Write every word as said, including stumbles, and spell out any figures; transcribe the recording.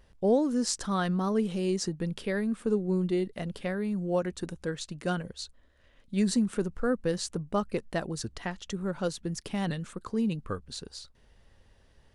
All this time, Molly Hayes had been caring for the wounded and carrying water to the thirsty gunners, using for the purpose the bucket that was attached to her husband's cannon for cleaning purposes.